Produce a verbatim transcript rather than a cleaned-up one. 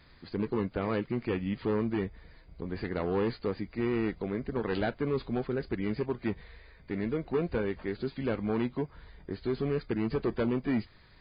Usted me comentaba, Elkin, que allí fue donde donde se grabó esto, así que coméntenos, relátenos cómo fue la experiencia, porque teniendo en cuenta de que esto es filarmónico, esto es una experiencia totalmente distinta.